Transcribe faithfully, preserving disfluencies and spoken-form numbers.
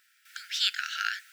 ดูผิดเหรอคะ